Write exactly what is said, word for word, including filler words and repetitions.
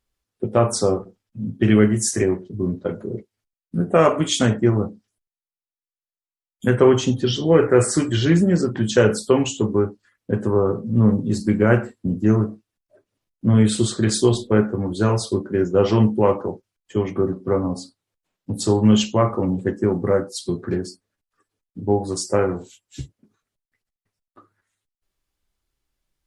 пытаться переводить стрелки, будем так говорить. Это обычное дело. Это очень тяжело. Это суть жизни заключается в том, чтобы этого ну, избегать, не делать. Но Иисус Христос поэтому взял свой крест. Даже Он плакал. Что уж говорит про нас. Он целую ночь плакал, не хотел брать свой крест. Бог заставил.